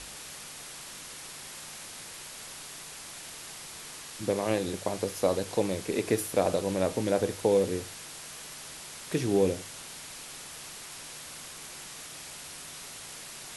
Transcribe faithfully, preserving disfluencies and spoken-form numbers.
Beh, ma non è quanta strada, è come, che, e che strada, come la, come la percorri. Che ci vuole?